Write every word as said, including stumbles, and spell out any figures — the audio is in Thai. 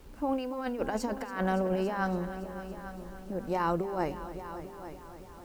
พรุ่งนี้เมื่อวันหยุดราชการนะรู้หรือยังหยุดยาวด้วย